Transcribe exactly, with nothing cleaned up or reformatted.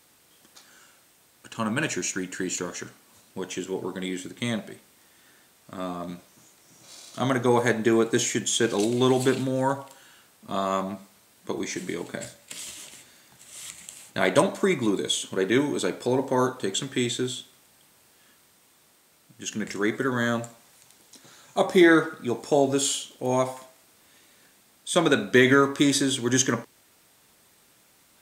a ton of miniature street tree structure, which is what we're going to use for the canopy. Um, I'm going to go ahead and do it. This should sit a little bit more, um, but we should be okay. Now I don't pre-glue this. What I do is I pull it apart, take some pieces, I'm just going to drape it around. Up here you'll pull this off. Some of the bigger pieces we're just going to